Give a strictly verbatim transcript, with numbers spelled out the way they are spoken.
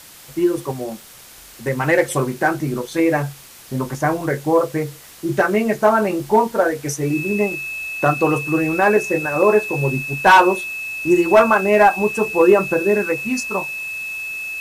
partidos como de manera exorbitante y grosera, sino que se haga un recorte, y también estaban en contra de que se eliminen tanto los plurinominales senadores como diputados, y de igual manera muchos podían perder el registro.